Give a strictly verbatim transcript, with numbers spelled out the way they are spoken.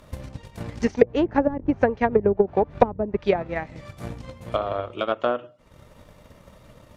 जिसमें एक हजार की संख्या में लोगों को पाबंद किया गया है। लगातार